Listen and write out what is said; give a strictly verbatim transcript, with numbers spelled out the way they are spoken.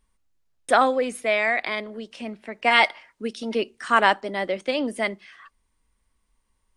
It's always there, and we can forget, we can get caught up in other things. And